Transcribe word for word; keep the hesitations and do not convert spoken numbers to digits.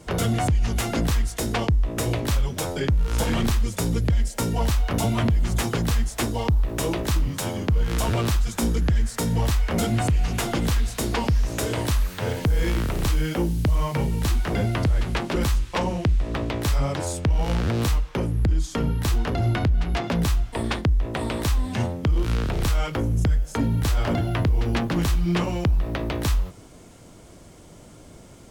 Let me see you do the gangsta walk. No matter what they say. All my niggas do the gangsta walk. All my niggas do the gangsta walk. No cruise anyway. All my bitches do the gangsta walk. Let me see you do the gangsta walk. Hey, hey, hey, little mama, put that tight dress on. Got a small proposition for you. You look kinda sexy, got it going on.